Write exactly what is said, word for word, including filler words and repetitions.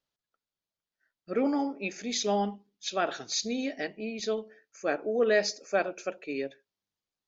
Rûnom yn Fryslân soargen snie en izel foar oerlêst foar it ferkear.